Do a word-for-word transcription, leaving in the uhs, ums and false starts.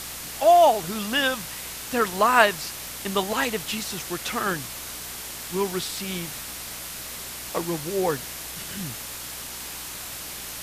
all who live their lives in the light of Jesus' return will receive a reward.